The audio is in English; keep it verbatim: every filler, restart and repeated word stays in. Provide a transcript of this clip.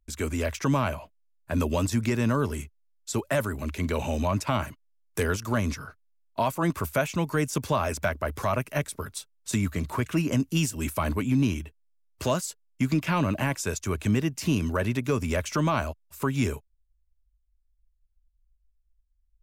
go the extra mile, and the ones who get in early so everyone can go home on time. There's Grainger, offering professional-grade supplies backed by product experts so you can quickly and easily find what you need. Plus, you can count on access to a committed team ready to go the extra mile for you.